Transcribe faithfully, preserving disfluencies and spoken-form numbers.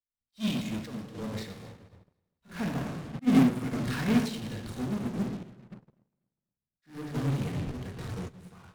继续挣脱的时候，他看到另一块抬起的头颅，遮住脸部的头发。